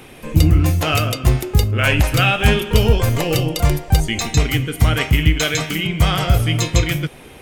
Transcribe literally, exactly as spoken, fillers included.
La isla del Coco, cinco corrientes para equilibrar el clima, cinco corrientes.